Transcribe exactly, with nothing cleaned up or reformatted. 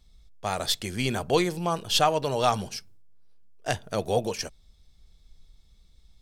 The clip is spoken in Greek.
Παρασκευή είναι απόγευμα, Σάββατον ο γάμος. Ε, εγώ κόκκωσα.